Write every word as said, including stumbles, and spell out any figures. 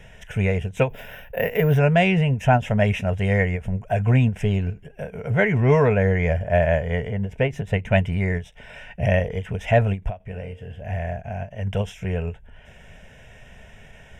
created. So uh, it was an amazing transformation of the area from a green field, a very rural area. Uh, in the space of say twenty years, uh, it was heavily populated, uh, uh, industrial,